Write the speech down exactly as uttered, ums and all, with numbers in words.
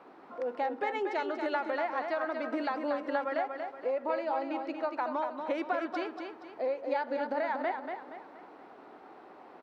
campaigning चलुला बेले आचरण विधि लागू होइतिला बेले एभली अनैतिक काम हेई पारुची या विरुद्ध रे आमे